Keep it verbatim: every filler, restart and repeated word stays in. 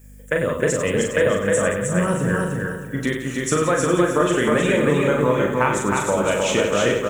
fail, this fail, fail, and it's like, mother. Dude, dude, so it's like really frustrating. Then you gotta remember all your passwords for all that shit, right?